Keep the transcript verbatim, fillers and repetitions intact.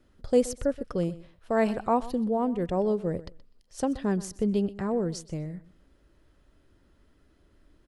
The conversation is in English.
placed perfectly, for I had often wandered all over it, sometimes spending hours there.